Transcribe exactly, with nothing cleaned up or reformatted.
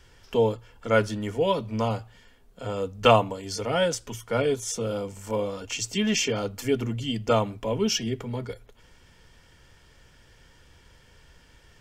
то ради него одна э, дама из рая спускается в чистилище, а две другие дамы повыше ей помогают.